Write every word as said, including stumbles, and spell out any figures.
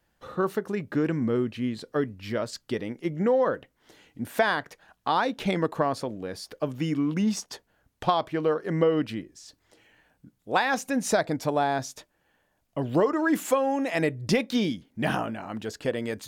perfectly good emojis are just getting ignored. In fact, I came across a list of the least popular emojis. Last and second to last, a rotary phone and a dickie. No, no, I'm just kidding. It's